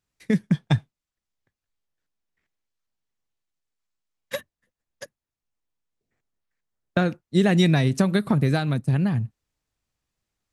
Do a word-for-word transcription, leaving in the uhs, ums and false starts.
Ta, ý là như này, trong cái khoảng thời gian mà chán nản